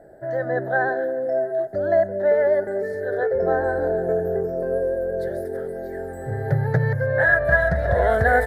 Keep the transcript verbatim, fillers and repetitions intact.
De mes bras, toutes les peines se réparent. Just from you. On a